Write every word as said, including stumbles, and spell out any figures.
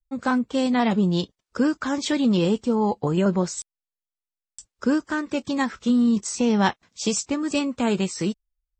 関係並びに空間処理に影響を及ぼす。空間的な不均一性はシステム全体で推